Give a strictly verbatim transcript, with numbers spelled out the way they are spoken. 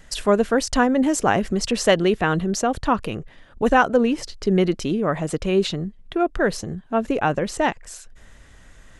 For the first time in his life, Mister Sedley found himself talking, without the least timidity or hesitation, to a person of the other sex.